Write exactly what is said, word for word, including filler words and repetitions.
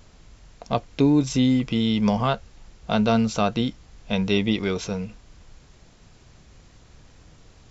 Abdul Aziz Pakkeer Mohamed Adnan Saidi and David Wilson